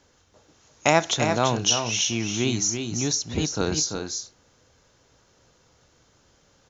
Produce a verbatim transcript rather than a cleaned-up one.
After, After lunch, lunch, she reads newspapers. newspapers.